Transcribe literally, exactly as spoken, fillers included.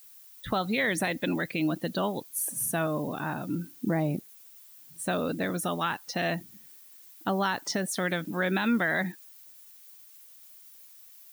twelve years I'd been working with adults. So, um, right. So there was a lot to, a lot to sort of remember.